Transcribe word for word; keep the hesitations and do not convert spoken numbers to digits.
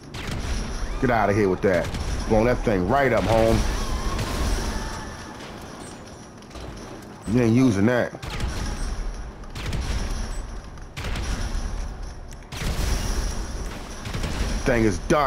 Get out of here with that. Blowing that thing right up, home. You ain't using that. Thing is done.